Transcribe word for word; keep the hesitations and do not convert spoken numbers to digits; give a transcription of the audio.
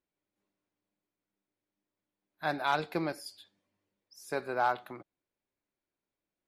"An alchemist," said the alchemist.